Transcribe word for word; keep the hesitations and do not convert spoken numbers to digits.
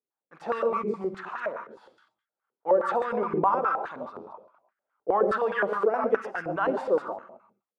until it needs new tires, or until a new model comes out, or until your friend gets a nicer one,